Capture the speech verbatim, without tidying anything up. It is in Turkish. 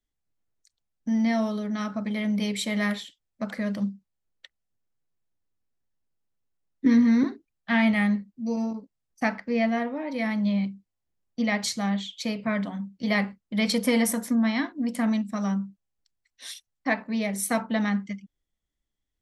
Ne olur, ne yapabilirim diye bir şeyler bakıyordum. Hı hı. Aynen. Bu takviyeler var ya hani ilaçlar, şey pardon, ilaç reçeteyle satılmayan vitamin falan. Takviye, supplement dedik.